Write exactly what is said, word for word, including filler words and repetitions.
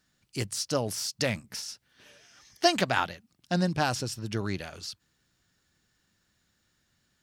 It still stinks. Think about it, and then pass us the Doritos.